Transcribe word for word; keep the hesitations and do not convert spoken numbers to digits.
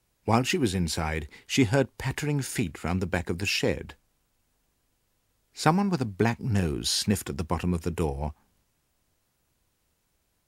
While she was inside, she heard pattering feet round the back of the shed. Someone with a black nose sniffed at the bottom of the door.